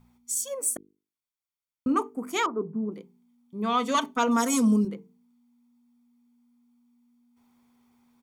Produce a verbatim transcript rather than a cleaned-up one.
Sine nokku kewɗo duunde ñoojor palmarin munde